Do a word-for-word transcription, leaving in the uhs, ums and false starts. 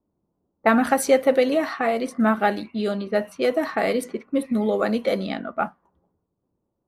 დამახასიათებელია ჰაერის მაღალი იონიზაცია და ჰაერის თითქმის ნულოვანი ტენიანობა.